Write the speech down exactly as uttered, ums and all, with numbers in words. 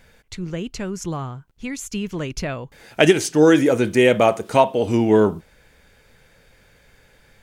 to Lehto's Law. Here's Steve Lehto. I did a story the other day about the couple who were